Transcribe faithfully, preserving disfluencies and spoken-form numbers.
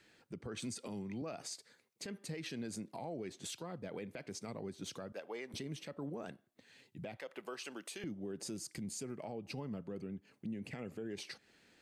the person's own lust. Temptation isn't always described that way. In fact, it's not always described that way in James chapter one. You back up to verse number two, where it says, consider it all joy, my brethren, when you encounter various trials.